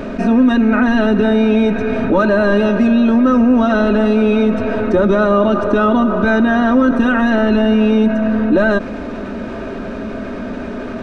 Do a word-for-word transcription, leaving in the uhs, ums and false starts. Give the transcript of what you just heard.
من عاديت ولا يذل من واليت تباركت ربنا وتعاليت لا